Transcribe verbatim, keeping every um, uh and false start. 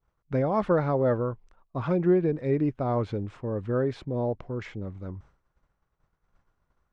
They offer, however, one hundred eighty thousand for a very small portion of them.